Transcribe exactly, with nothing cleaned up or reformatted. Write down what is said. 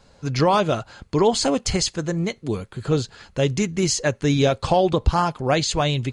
the driver, but also a test for the network, because they did this at the uh, Calder Park Raceway in Victoria.